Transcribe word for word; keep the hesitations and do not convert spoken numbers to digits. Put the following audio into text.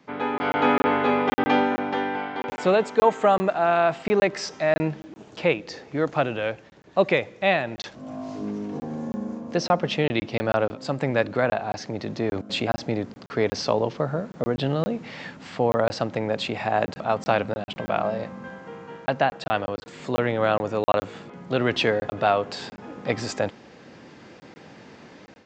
So let's go from uh, Felix and Kate. You're a putted. Okay, and this opportunity came out of something that Greta asked me to do. She asked me to create a solo for her originally for uh, something that she had outside of the National Ballet. At that time, I was flirting around with a lot of literature about existential.